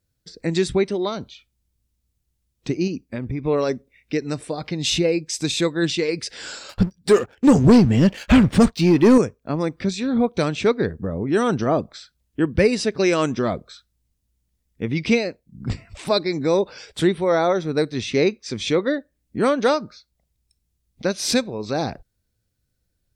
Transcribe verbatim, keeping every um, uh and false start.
and just wait till lunch to eat. And people are like getting the fucking shakes, the sugar shakes. No way, man. How the fuck do you do it? I'm like, because you're hooked on sugar, bro. You're on drugs. You're basically on drugs. If you can't fucking go three, four hours without the shakes of sugar, you're on drugs. That's simple as that.